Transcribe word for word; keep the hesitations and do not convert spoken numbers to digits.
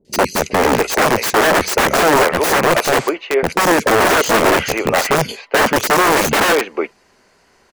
события, активно, то есть быть